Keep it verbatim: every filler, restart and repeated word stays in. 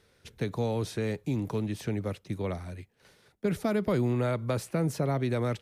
certe cose in condizioni particolari, per fare poi una abbastanza rapida marcia